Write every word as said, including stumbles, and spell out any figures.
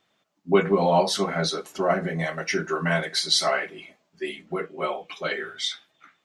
Whitwell also has a thriving amateur dramatic society, the Whitwell Players.